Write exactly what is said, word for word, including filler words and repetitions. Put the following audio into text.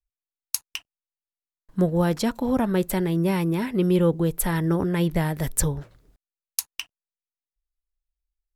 Mũgwanja kũhũra maita na inyanya nĩ mĩrongo ĩtano na ithathatũ.